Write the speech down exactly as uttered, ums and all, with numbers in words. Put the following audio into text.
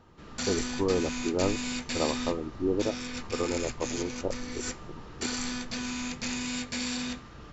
El escudo de la ciudad, trabajado en piedra, corona la cornisa de la estructura.